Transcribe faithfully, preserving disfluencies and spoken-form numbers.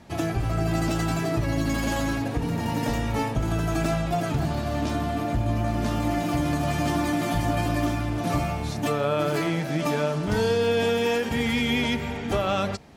Στα ίδια μέρη